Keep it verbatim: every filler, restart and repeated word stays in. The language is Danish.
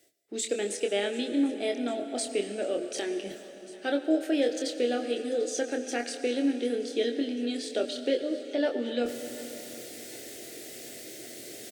Husk, at man skal være minimum atten år og spille med omtanke. Har du brug for hjælp til spilafhængighed, så kontakt Spillemyndighedens hjælpelinje Stop Spillet eller udluk